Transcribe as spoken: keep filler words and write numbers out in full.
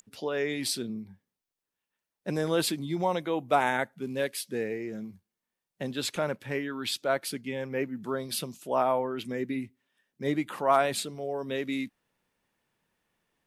place. And and then listen, you want to go back the next day and and just kind of pay your respects again, maybe bring some flowers, maybe maybe cry some more, maybe